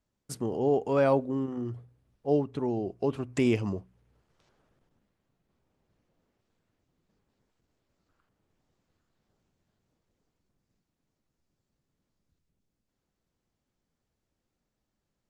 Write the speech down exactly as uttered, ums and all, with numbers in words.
Ou, ou é algum outro outro termo?